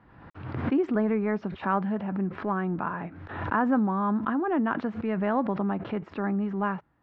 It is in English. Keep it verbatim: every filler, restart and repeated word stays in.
These later years of childhood have been flying by. As a mom, I want to not just be available to my kids during these last